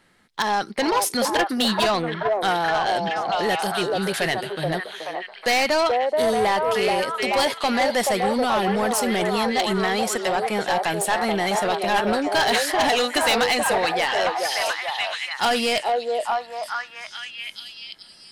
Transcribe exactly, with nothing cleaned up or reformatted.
Uh, tenemos nuestro millón uh, latas di diferentes, pues, ¿no? Pero la que tú puedes comer desayuno, almuerzo y merienda y nadie se te va a cansar ni nadie se va a quejar nunca, es algo que se llama encebollada. Oye, oye, oye, oye, oye, oye.